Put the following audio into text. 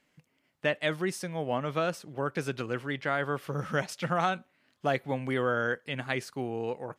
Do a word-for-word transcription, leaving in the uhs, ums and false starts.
that every single one of us worked as a delivery driver for a restaurant, like when we were in high school or